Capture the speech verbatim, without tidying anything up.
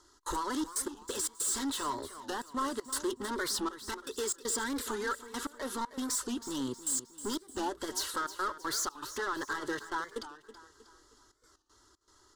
Quality sleep is essential. That's why the Sleep Number Smart Bed is designed for your ever-evolving sleep needs. Need a bed that's firmer or softer on either side?